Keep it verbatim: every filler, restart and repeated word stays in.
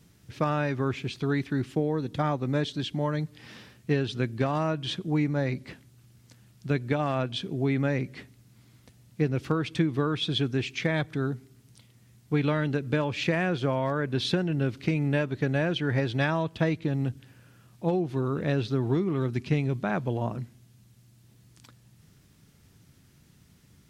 five, verses three through four. The title of the message this morning is The Gods We Make. The Gods We Make. In the first two verses of this chapter, we learn that Belshazzar, a descendant of King Nebuchadnezzar, has now taken over as the ruler of the king of Babylon.